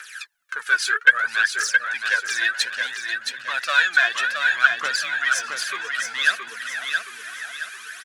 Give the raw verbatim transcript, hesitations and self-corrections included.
Professor Erlenmeyer sent the captain in to me, but I imagine I'm pressing reasons for looking me up.